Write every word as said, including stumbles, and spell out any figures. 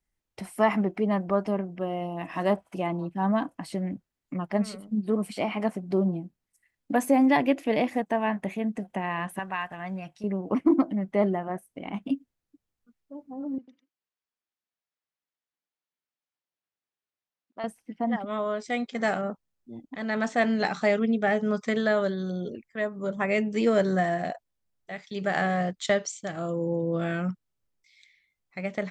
تفاح ببينات باتر بحاجات يعني فاهمة، عشان ما كانش فيه مم. نزول، مفيش اي حاجة في الدنيا. بس يعني لا، جيت في الاخر طبعا تخنت بتاع سبعة تمانية كيلو نوتيلا بس يعني. بس فانت. لا، ما هو عشان كده اه انا مثلا لا، خيروني بقى النوتيلا والكريب والحاجات دي، ولا اخلي بقى تشيبس او حاجات